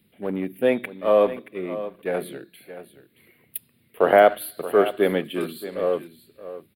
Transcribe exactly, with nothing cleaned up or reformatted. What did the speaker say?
when you think of a desert, perhaps the first image is of